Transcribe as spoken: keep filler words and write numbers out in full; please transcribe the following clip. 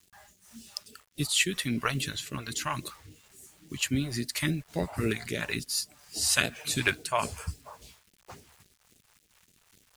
It's shooting branches from the trunk, which means it can't properly get its sap to the top.